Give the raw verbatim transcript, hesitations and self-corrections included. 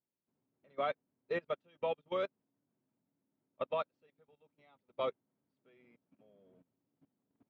Anyway, there's my two bobs worth. I'd like to see people looking after the boat speed more.